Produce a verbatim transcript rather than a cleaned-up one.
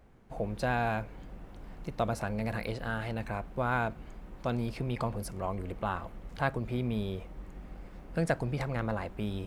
ผมจะติดต่อประสานงานกับทาง เอช อาร์ ให้นะครับว่าตอนนี้คือมีกองทุนสำรองอยู่หรือเปล่าถ้าคุณพี่มีเนื่องจากคุณพี่ทำงานมาหลายปี